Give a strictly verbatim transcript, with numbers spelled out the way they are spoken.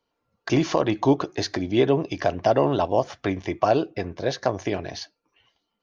Clifford y Cook escribieron y cantaron la voz principal en tres canciones.